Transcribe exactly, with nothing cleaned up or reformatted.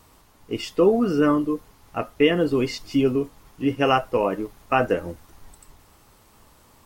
Estou usando apenas o estilo de relatório padrão.